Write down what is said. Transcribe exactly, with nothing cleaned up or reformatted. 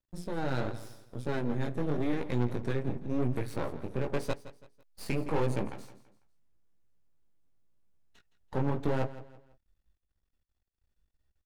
Esas, o sea, imagínate los días en los que tú eres muy pesado, que tú eres pesado cinco veces más. ¿Cómo tú,